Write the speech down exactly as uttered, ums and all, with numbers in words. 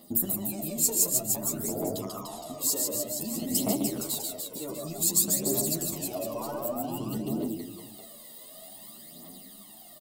You said something very important. You said even ten years. You know, you said there's going to be a lot of need.